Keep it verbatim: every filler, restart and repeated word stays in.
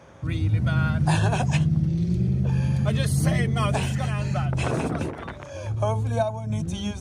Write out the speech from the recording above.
really bad. I'm just saying, no, this is gonna end bad. Hopefully I won't need to use